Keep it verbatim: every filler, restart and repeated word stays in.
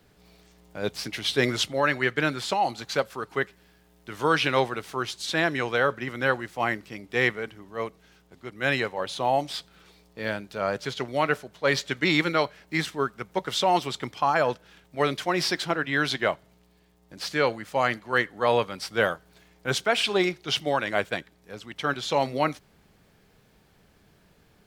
Uh, it's interesting, this morning we have been in the Psalms except for a quick diversion over to First Samuel there, but even there we find King David, who wrote a good many of our Psalms, and uh, it's just a wonderful place to be, even though these were the book of Psalms was compiled more than twenty-six hundred years ago, and still we find great relevance there. And especially this morning, I think, as we turn to Psalm one